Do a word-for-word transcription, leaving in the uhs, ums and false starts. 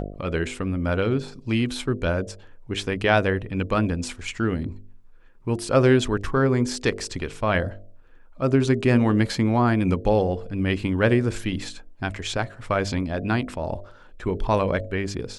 others from the meadows leaves for beds, which they gathered in abundance for strewing, whilst others were twirling sticks to get fire. Others again were mixing wine in the bowl and making ready the feast, after sacrificing at nightfall to Apollo Ecbasius.